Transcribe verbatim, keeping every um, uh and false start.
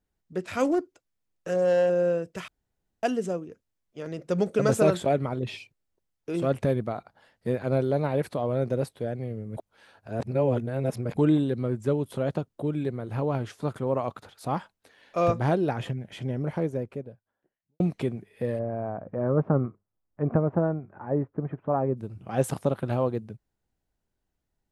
بتحود أه تحل زاوية. يعني انت ممكن طب بسألك مثلا سؤال معلش، ايه. سؤال تاني بقى. يعني انا اللي انا عرفته او انا درسته يعني من- آه، ان هو ان انا اسمع كل ما بتزود سرعتك كل ما الهواء هيشوفك لورا اكتر، صح؟ طب اه هل عشان عشان يعملوا حاجه زي كده ممكن آه، يعني مثلا انت مثلا عايز تمشي بسرعه جدا وعايز تخترق الهواء جدا،